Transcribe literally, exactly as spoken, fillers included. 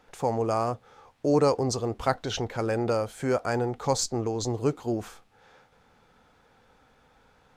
Formular oder unseren praktischen Kalender für einen kostenlosen Rückruf.